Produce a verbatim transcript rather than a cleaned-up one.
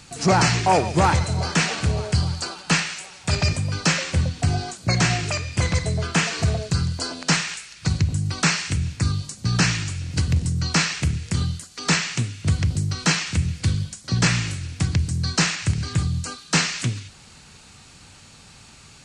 Drop, all right.